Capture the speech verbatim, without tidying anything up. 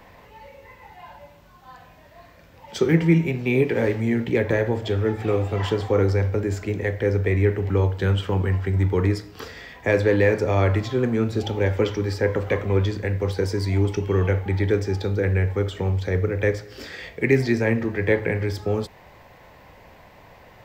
So it will innate uh, immunity, a type of general flow functions. For example, the skin acts as a barrier to block germs from entering the bodies, as well as uh, digital immune system refers to the set of technologies and processes used to protect digital systems and networks from cyber attacks. It is designed to detect and respond